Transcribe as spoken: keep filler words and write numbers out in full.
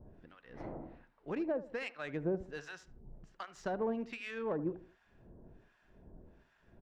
I know it is. What do you guys think? Like, is this is this unsettling to you? Are you